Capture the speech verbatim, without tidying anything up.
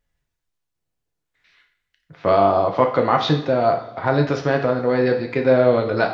ففكر، معرفش انت هل انت سمعت عن الرواية دي قبل كده ولا لا.